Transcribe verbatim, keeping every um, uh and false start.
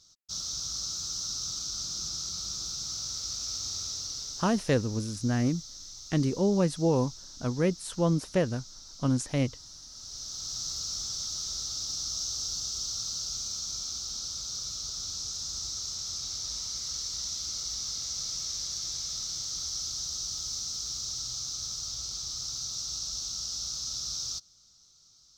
Highfeather was his name, and he always wore a red swan's feather on his head.